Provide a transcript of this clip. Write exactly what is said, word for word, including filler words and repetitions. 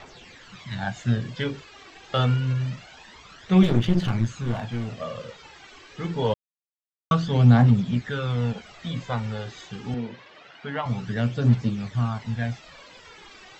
啊，是就嗯都有去尝试啊，就呃如果要说哪里一个地方的食物会让我比较震惊的话，应该